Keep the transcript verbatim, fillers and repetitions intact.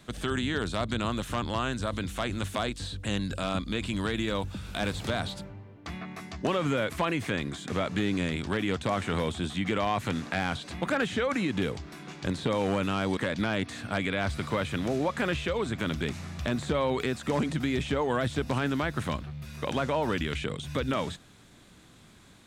For thirty years, I've been on the front lines. I've been fighting the fights and uh, making radio at its best. One of the funny things about being a radio talk show host is you get often asked, what kind of show do you do? And so when I work at night, I get asked the question, well, what kind of show is it going to be? And so it's going to be a show where I sit behind the microphone, like all radio shows. But no.